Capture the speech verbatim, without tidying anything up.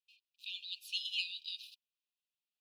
founder and C E O of